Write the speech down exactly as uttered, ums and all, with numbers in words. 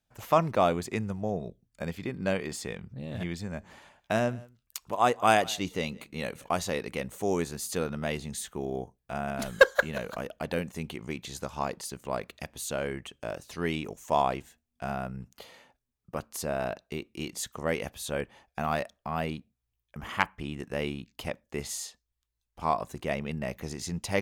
The fun guy was in the mall, and if you didn't notice him, yeah. he was in there. Um, but I, I actually think, you know, I say it again, four is a, still an amazing score. Um, you know, I, I don't think it reaches the heights of like episode uh, three or five. Um, but uh, it, it's a great episode, and I I am happy that they kept this part of the game in there because it's integral